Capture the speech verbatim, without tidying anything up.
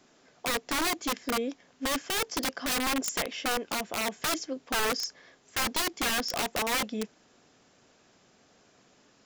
Alternatively, refer to the comments section of our Facebook post for details of our giveaway.